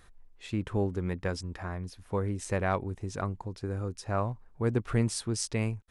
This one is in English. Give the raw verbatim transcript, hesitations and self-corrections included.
she told him a dozen times before he set out with his uncle to the hotel where the prince was staying.